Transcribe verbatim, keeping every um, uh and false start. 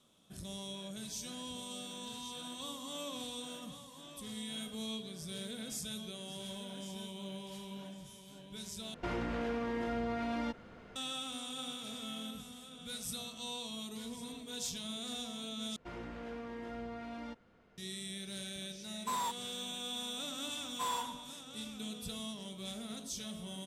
خواهشا توی بغض صدا بزا بزا آروم بشم شیر نرم این دوتا بچه ها